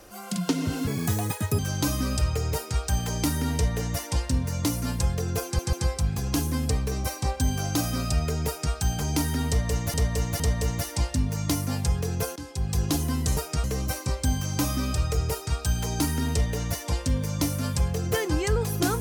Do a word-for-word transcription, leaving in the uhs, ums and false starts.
Danilo